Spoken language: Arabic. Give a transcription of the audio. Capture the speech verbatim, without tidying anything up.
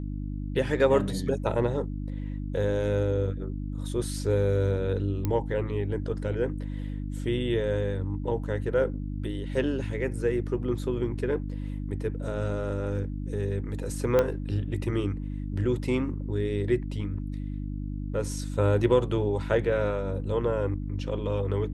في حاجة برضو يعني. سمعت عنها، آه، بخصوص آه، الموقع يعني اللي انت قلت عليه ده. في آه، موقع كده بيحل حاجات زي بروبلم سولفينج كده، بتبقى آه، متقسمة ل- لتيمين: بلو تيم وريد تيم. بس فدي برضو حاجة، لو انا ان شاء الله نويت